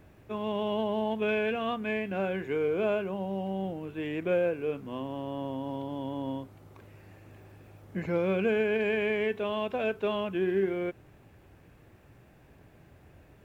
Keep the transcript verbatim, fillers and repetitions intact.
Bel ménage, allons-y bellement. Je l'ai tant attendu.